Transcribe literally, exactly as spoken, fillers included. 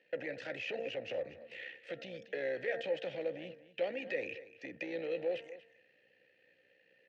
Det bliver en tradition som sådan. Fordi øh, hver torsdag holder vi Dummy Day. Det, det er noget, vores